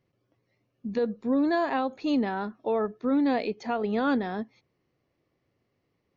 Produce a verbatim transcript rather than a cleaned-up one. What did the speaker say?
The Bruna Alpina or Bruna Italiana